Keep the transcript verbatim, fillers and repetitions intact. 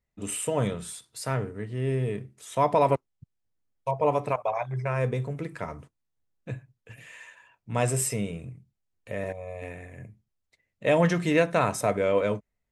dos sonhos, sabe? Porque só a palavra, só a palavra trabalho já é bem complicado. Mas assim, é, é onde eu queria estar, sabe? É, é o